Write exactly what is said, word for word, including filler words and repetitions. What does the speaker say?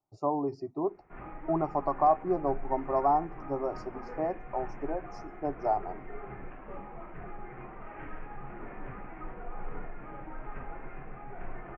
Sol·licitud: una fotocòpia del comprovant d'haver satisfet els drets d'examen.